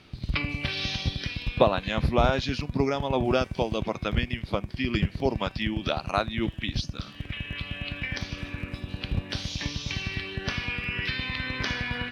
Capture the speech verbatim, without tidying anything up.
Palanya-Flaix és un programa elaborat pel Departament Infantil i Informatiu de Ràdio Pista.